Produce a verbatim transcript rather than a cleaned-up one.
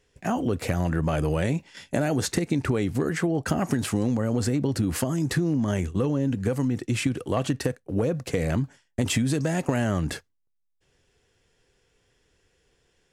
Outlook calendar, by the way, and I was taken to a virtual conference room where I was able to fine-tune my low-end government-issued Logitech webcam and choose a background.